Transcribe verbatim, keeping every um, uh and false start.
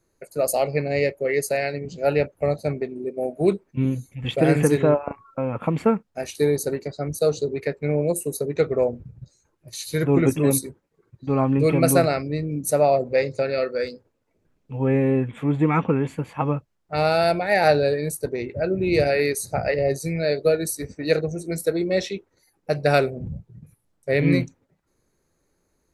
شفت الاسعار هنا هي كويسه يعني، مش غاليه مقارنه باللي موجود. امم هتشتري فهنزل. سبيكة آه، خمسة؟ هشتري سبيكه خمسة وسبيكه اتنين ونص وسبيكه جرام. هشتري دول بكل بكام؟ فلوسي. دول عاملين دول كام دول؟ مثلا عاملين سبعة وأربعين تمانية وأربعين. والفلوس دي معاك ولا لسه تسحبها؟ آه معايا على الانستا باي، قالوا لي هيسح... عايزين ياخدوا لسه، ياخدوا فلوس الانستا باي ماشي، هديها لهم. فاهمني. امم